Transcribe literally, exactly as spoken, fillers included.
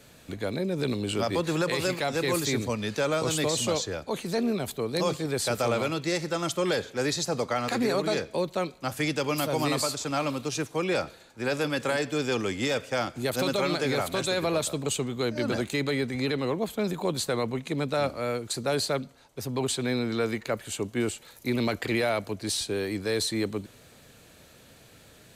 Είναι, δεν νομίζω από ό,τι βλέπω δεν, δεν πολύ συμφωνείτε, αλλά ωστόσο, δεν έχει σημασία. Όχι, δεν είναι αυτό. Δεν όχι, είναι ότι δεν καταλαβαίνω ότι έχετε αναστολές. Δηλαδή, εσείς θα το κάνατε, κύριε Υπουργέ. Όταν... Να φύγετε από ένα κόμμα δεις... να πάτε σε ένα άλλο με τόση ευκολία. Δηλαδή, δεν μετράει το ιδεολογία πια. Γι' αυτό, το, γι αυτό το έβαλα τίποτα. στο προσωπικό επίπεδο. Ναι, ναι. Και είπα για την κυρία Μεγαλοπούλου, αυτό είναι δικό της θέμα. Από εκεί και μετά mm. εξετάζησα, δεν θα μπορούσε να είναι δηλαδή κάποιος ο οποίος είναι μακριά από τις ιδέες ή από.